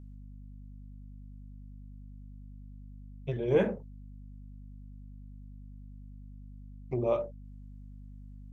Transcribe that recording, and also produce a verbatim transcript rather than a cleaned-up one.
الايه؟ لا.